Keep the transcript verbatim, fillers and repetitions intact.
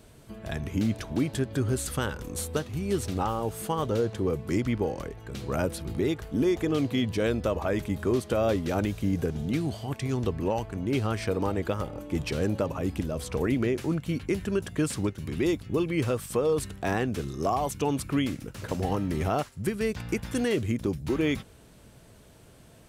And he tweeted to his fans that he is now father to a baby boy. Congrats Vivek. लेकिन उनकी जयंता भाई की co-star यानी कि the new hottie on the block Neha Sharma ने कहा कि जयंता भाई की लव स्टोरी में उनकी intimate kiss with Vivek will be her first and last on screen. Come on Neha, विवेक इतने भी तो बुरे